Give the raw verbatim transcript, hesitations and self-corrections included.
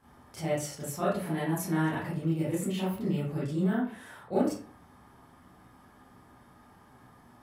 Ted, das heute von der Nationalen Akademie der Wissenschaften Leopoldina und